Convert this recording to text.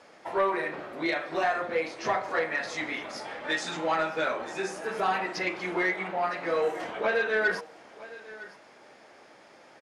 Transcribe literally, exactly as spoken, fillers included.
Road-in, we have ladder-based truck frame S U Vs. This is one of those. This is designed to take you where you want to go, whether there's